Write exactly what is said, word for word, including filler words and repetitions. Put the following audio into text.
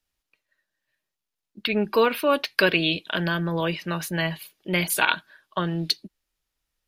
Dwi'n gorfod gyrru yn aml wythnos nesaf, ond